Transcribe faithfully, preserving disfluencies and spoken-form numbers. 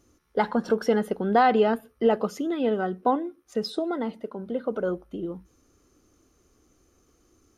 Las construcciones secundarias, la cocina y el galpón se suman a este complejo productivo.